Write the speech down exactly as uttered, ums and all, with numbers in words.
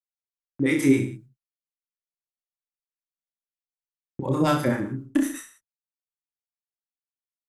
لقيت إيه؟ والله فعلًا.